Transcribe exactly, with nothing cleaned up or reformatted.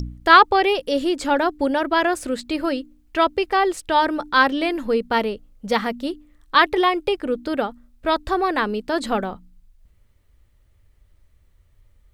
ତା'ପରେ ଏହି ଝଡ଼ ପୁନର୍ବାର ସୃଷ୍ଟି ହୋଇ ଟ୍ରପିକାଲ୍ ଷ୍ଟର୍ମ ଆର୍ଲେନ୍ ହୋଇପାରେ, ଯାହାକି ଆଟଲାଣ୍ଟିକ୍ ଋତୁର ପ୍ରଥମ ନାମିତ ଝଡ଼ ।